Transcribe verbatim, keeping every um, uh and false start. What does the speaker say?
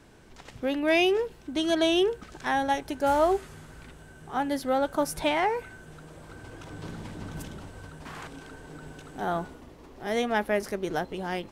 Ring ring, ding-a-ling. I would like to go on this roller coaster. Oh, I think my friend's gonna be left behind.